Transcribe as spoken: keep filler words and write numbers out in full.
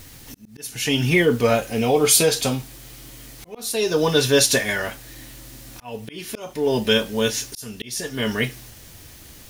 this machine here, but an older system. I want to say the Windows Vista era. I'll beef it up a little bit with some decent memory.